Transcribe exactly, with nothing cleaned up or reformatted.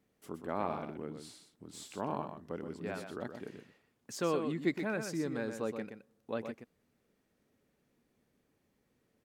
for God was was strong, but it was yeah. misdirected. So, so you, you could kind of see him as like an like, like an